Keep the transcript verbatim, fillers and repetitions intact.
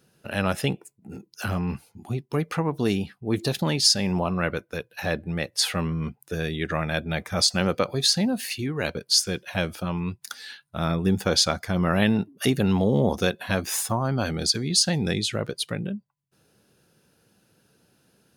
And I think um, we we probably, we've definitely seen one rabbit that had mets from the uterine adenocarcinoma, but we've seen a few rabbits that have um, uh, lymphosarcoma and even more that have thymomas. Have you seen these rabbits, Brendan?